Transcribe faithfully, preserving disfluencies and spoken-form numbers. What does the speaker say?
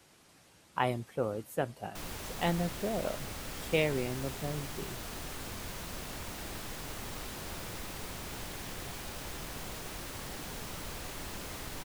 I employed sometimes an girl carrying a baby.